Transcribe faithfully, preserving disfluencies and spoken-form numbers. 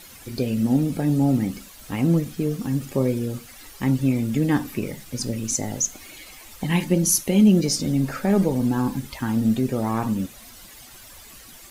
Today, moment by moment, I am with you, I'm for you, I'm here, and do not fear, is what he says. And I've been spending just an incredible amount of time in Deuteronomy.